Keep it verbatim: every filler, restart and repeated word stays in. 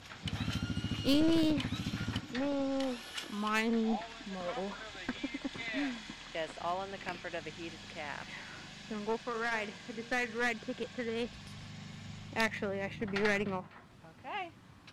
Eeny, meeny, miny, mo. Yes, all in the comfort of a heated cab. Gonna go for a ride. I decided to ride ticket today. Actually, I should be riding off. Okay.